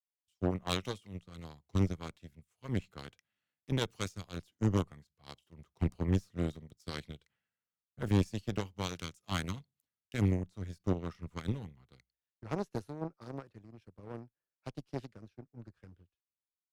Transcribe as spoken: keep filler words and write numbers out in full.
hohen Alters und seiner konservativen Frömmigkeit in der Presse als Übergangspapst und Kompromisslösung bezeichnet, erwies sich jedoch bald als einer, der Mut zur historischen Veränderung hatte. Johannes, der Sohn armer italienischer Bauern, hat die Kirche ganz schön umgekrempelt.